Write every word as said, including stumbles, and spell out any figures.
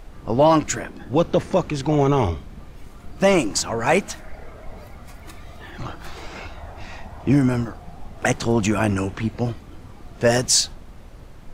A long trip. What the fuck is going on? Things, all right? Look, you remember I told you I know people? Feds?